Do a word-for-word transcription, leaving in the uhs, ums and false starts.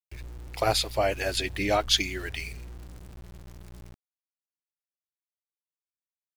Classified as a deoxyuridine.